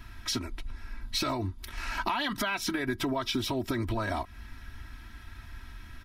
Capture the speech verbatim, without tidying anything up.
accident. So I am fascinated to watch this whole thing play out.